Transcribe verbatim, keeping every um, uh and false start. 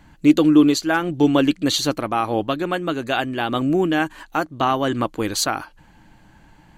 Nitong Lunes lang, bumalik na siya sa trabaho bagaman magagaan lamang muna at bawal mapuwersa.